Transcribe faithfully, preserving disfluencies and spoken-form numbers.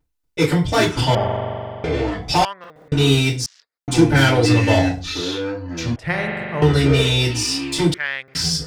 It can play Pong. Pong needs two paddles and a ball. Tank only needs two tanks